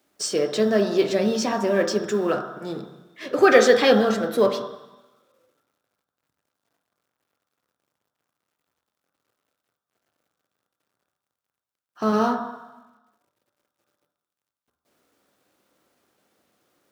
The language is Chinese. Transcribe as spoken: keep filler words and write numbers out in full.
且真的一人一下子有点记不住了。你或者是他有没有什么作品？啊？